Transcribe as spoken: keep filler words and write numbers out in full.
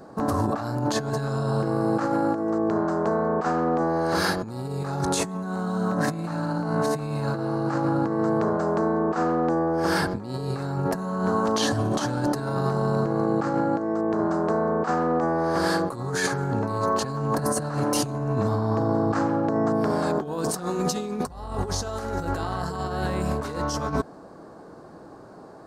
不安着的，你要去哪？Via Via， 谜样的，沉着的，故事你真的在听吗？我曾经跨过山和大海，也穿过。